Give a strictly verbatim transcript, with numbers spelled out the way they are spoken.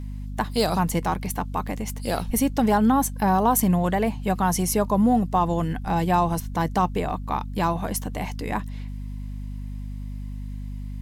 kansi tarkistaa paketista. Joo. Ja sitten on vielä nas, äh, lasinuudeli, joka on siis joko mungpavun äh, jauhosta tai tapiookka-jauhoista tehtyjä.